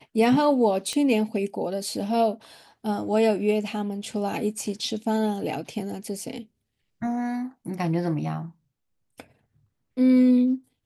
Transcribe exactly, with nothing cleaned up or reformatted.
然后我去年回国的时候，嗯、我有约他们出来一起吃饭啊、聊天啊这些。嗯，你感觉怎么样？嗯。